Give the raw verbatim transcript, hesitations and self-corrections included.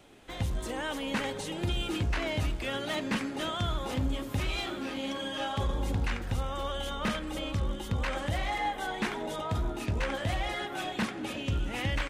Tell me that you need me, baby girl, let me know. When you're feeling low, you can call on me. Whatever you want, whatever you need.